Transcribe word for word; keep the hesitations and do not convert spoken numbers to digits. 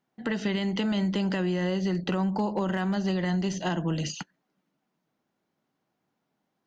Preferentemente en cavidades del tronco o ramas de grandes árboles.